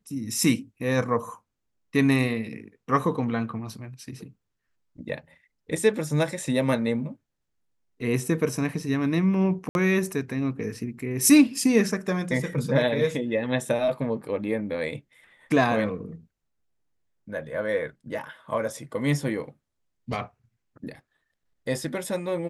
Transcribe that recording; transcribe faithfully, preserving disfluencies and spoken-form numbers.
Sí, sí, es rojo. Tiene rojo con blanco, más o menos, sí, sí. Ya. ¿Este personaje se llama Nemo? Este personaje se llama Nemo, pues te tengo que decir que sí, sí, exactamente este personaje es. Dale, ya me estaba como que oliendo ahí. Bueno, Claro, dale, a ver, ya. Ahora sí, comienzo yo. va. Ya. Estoy pensando en